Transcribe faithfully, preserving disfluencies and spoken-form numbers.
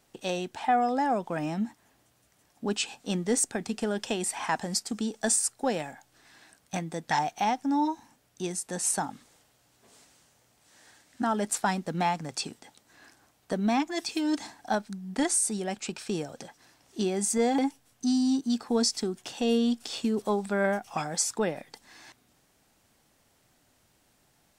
a parallelogram, which in this particular case happens to be a square, and the diagonal is the sum. Now let's find the magnitude. The magnitude of this electric field is E equals to K Q over R squared.